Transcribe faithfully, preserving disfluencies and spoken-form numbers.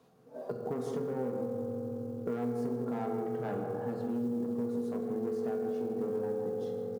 The Costanoan Ransom Carol tribe has been in the process of re-establishing their language.